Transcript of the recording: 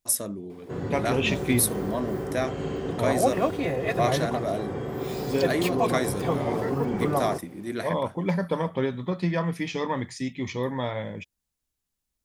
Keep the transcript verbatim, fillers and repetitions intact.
بصل بتاكل عيش ولحمه ودبس الفينو. رمان وبتاع اه اوكي وكايزر. اوكي ايه ده بعشق عايزك. انا بقى ال... زي ايوه الفل. الكايزر بقى، كله دي كله عظيم. بتاعتي، دي, دي اللي اه احبها. كل حاجه بتعملها بطريقه. دلوقتي بيعمل فيه شاورما مكسيكي وشاورما